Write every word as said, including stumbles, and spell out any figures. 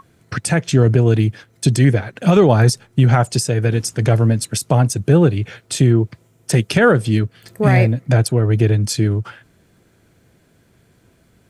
protect your ability to do that. Otherwise, you have to say that it's the government's responsibility to take care of you. Right. And that's where we get into